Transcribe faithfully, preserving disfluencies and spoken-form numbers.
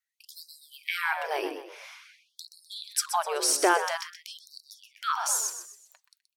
airplane, on your standard bus.